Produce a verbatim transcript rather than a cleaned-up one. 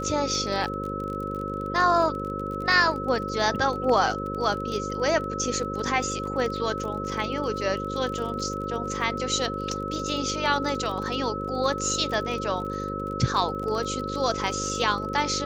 确实。那那我觉得我我比我也不其实不太喜会做中餐，因为我觉得做中中餐就是毕竟是要那种很有锅气的那种炒锅去做才香，但是